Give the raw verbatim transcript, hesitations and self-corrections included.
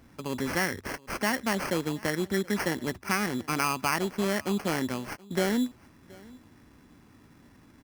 Dessert. Start by saving thirty-three percent with Prime on all body care and candles. Then